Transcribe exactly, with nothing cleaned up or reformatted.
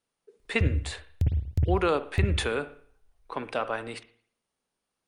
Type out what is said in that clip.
Pint oder Pinte kommt dabei nicht